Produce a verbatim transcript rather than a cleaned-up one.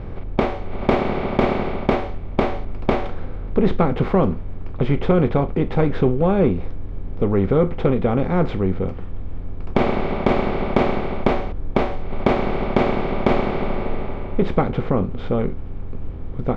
But it's back to front. As you turn it up, it takes away the reverb. Turn it down, it adds reverb. It's back to front. So